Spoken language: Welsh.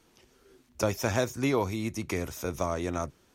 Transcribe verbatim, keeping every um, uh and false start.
Daeth y heddlu o hyd i gyrff y ddau yn adrodd.